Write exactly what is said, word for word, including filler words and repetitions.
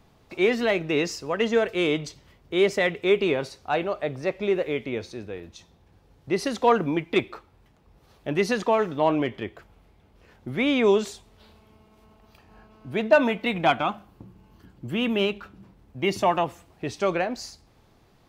Age like this, what is your age? A said eight years, I know exactly the eight years is the age. This is called metric and this is called non-metric. We use with the metric data, we make this sort of histograms